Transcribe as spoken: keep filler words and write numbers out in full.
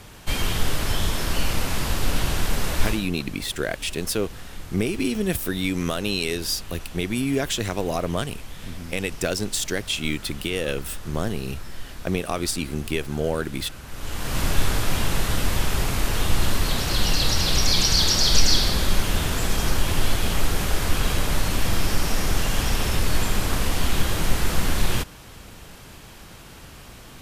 How do you need to be stretched? And so maybe even if for you money is like, maybe you actually have a lot of money mm-hmm. and it doesn't stretch you to give money. I mean, obviously you can give more to be